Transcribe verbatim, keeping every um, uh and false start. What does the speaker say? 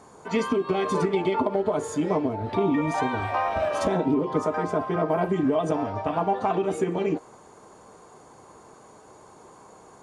De estudantes e ninguém com a mão pra cima, mano. Que isso, mano. Você é louco, essa terça-feira maravilhosa, mano. Tava mal calor a semana inteira.